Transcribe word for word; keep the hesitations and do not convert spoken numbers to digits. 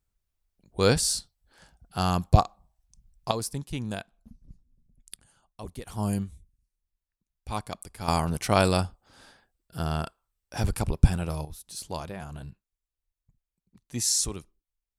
worse. Um, but I was thinking that I would get home, park up the car on the trailer, uh, have a couple of Panadols, just lie down, and this sort of